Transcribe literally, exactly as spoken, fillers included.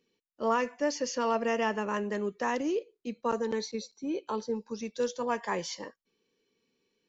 L'acte se celebrarà davant de notari i poden assistir els impositors de la Caixa.